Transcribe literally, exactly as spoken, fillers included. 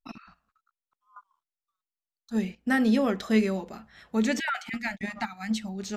对，那你一会儿推给我吧。我就这两天感觉打完球之